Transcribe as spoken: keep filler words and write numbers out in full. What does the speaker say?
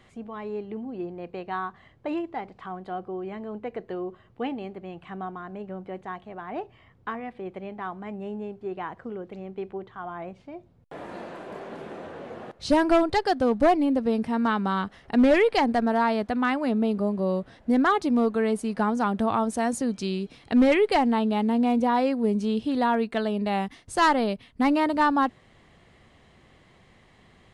စီးပွားရေးလူမှုရေးနယ်ပယ်ကပရိသတ်တစ်ထောင်ကျော်ကိုရန်ကုန်တက္ကသိုလ်ဘွဲ့နှင်းသဘင်ခမ်းမမှာမိန့်ခွန်းပြောကြားခဲ့ပါတယ်။ R F A သတင်းတောက်မငိမ့်ငိမ့်ပြေကအခုလိုသတင်းပေးပို့ထားပါတယ်ရှင်။ရန်ကုန်တက္ကသိုလ်ဘွဲ့နှင်းသဘင်ခမ်းမမှာအမေရိကန်သမ္မတရဲ့သမိုင်းဝင်မိန့်ခွန်းကိုမြန်မာဒီမိုကရေစီခေါင်းဆောင်ဒေါ်အောင်ဆန်းစုကြည်အမေရိကန်နိုင်ငံနိုင်ငံခြားရေးဝန်ကြီးဟီလာရီကလင်တန်စတဲ့နိုင်ငံတကာမှာ